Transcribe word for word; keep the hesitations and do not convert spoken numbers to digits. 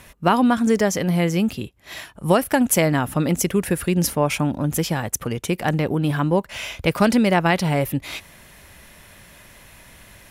Warum machen Sie das in Helsinki? Wolfgang Zellner vom Institut für Friedensforschung und Sicherheitspolitik an der Uni Hamburg, der konnte mir da weiterhelfen.